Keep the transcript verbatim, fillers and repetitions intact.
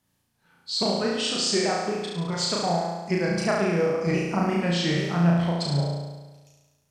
Son rez-de-chaussée abrite un restaurant et l'intérieur est aménagé en appartement.